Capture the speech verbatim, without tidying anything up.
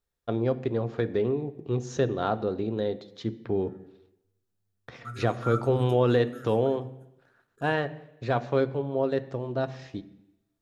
Na minha opinião, foi bem encenado ali, né? De tipo, Uma já foi derrocada com um muito boa, né? Foi. moletom. É, já foi com o moletom da F I.